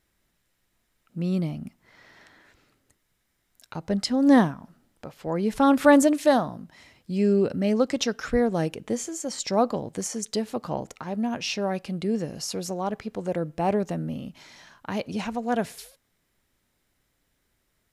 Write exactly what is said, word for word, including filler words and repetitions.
Meaning, up until now, before you found friends in film, you may look at your career like, this is a struggle. This is difficult. I'm not sure I can do this. There's a lot of people that are better than me. I, you have a lot of